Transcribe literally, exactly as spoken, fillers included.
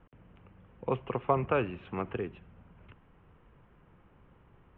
остров фантазий смотреть